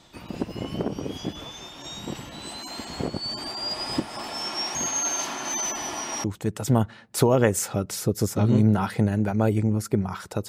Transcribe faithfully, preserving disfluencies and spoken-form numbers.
wird, dass man Zores hat sozusagen mhm. im Nachhinein, weil man irgendwas gemacht hat.